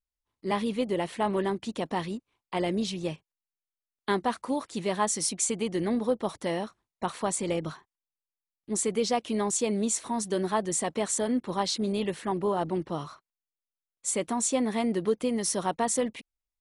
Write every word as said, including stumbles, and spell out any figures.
L'arrivée de la flamme olympique à Paris, à la mi-juillet. Un parcours qui verra se succéder de nombreux porteurs, parfois célèbres. On sait déjà qu'une ancienne Miss France donnera de sa personne pour acheminer le flambeau à bon port. Cette ancienne reine de beauté ne sera pas seule